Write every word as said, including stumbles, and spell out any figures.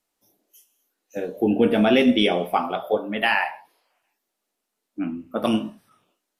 เออคุณควรจะมาเล่นเดี่ยวฝั่งละคนไม่ได้อืมก็ต้อง